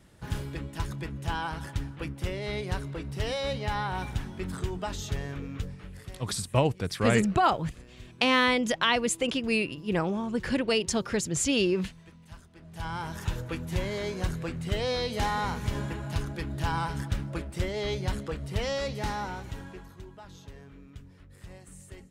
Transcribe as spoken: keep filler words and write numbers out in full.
בטח בטח, בויתח, בויתח, בטחו בשם. Oh, because it's both, that's right. Because it's both. And I was thinking we, you know, well, we could wait till Christmas Eve.